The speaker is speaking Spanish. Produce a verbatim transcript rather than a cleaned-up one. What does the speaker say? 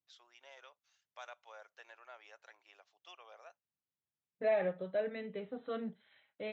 su dinero para poder tener una vida tranquila a futuro, ¿verdad? Claro, totalmente. Esos son, eh,